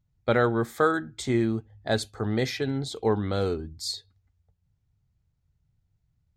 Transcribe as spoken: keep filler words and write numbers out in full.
but are referred to as permissions or modes.